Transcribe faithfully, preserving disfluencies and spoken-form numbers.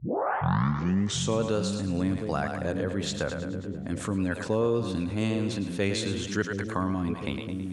Sawdust and lampblack at every step, and from their clothes and hands and faces dripped the carmine paint.